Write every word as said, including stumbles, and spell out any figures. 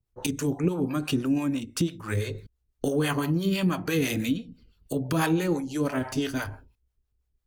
itwok lobo ma kilwongo ni Tigray oweko nyinge maber-ni obale oyot atika.